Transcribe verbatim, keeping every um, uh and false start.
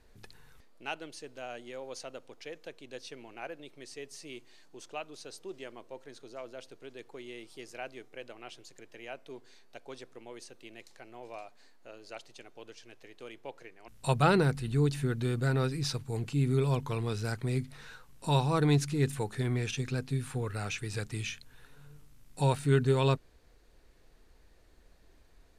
Nadam se da je ovo sada početak i da ćemo narednih meseci u skladu sa studijama Pokrajinskog zavoda za zaštitu prirode koji ih je izradio i predao našem sekretarijatu također promovisati neka nova zaštićena područja na teritoriji pokrajine. A Bánáti gyógyfürdőben az iszapon kívül alkalmazzák még a harminckét fok hőmérsékletű forrásvizet is. A fürdő alap